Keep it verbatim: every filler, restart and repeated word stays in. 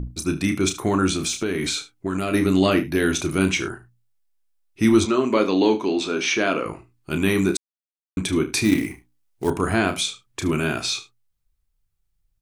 the deepest corners of space, where not even light dares to venture. He was known by the locals as Shadow, a name that to a T, or perhaps to an S.